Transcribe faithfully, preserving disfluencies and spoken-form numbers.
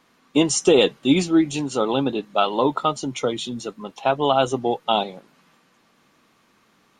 Instead, these regions are limited by low concentrations of metabolizable iron.